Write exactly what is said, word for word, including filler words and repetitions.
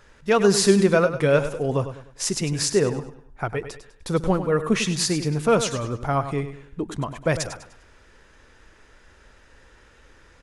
The others soon develop girth, or the sitting still habit, to the point where a cushioned seat in the first row of the parquet looks much better.